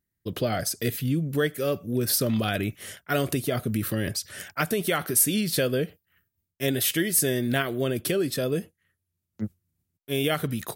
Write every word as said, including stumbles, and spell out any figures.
Laplace, if you break up with somebody, I don't think y'all could be friends. I think y'all could see each other in the streets and not want to kill each other. And y'all could be